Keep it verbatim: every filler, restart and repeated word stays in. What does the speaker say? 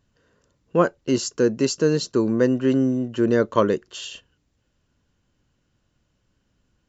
What IS The distance to Mandarin Junior College